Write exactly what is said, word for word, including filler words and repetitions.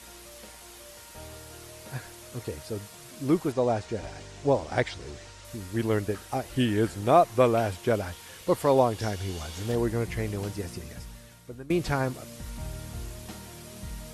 Okay, so Luke was the last Jedi. Well, actually, we learned that uh, he is not the last Jedi. But for a long time he was. And they were going to train new ones. Yes, yes, yes. But in the meantime,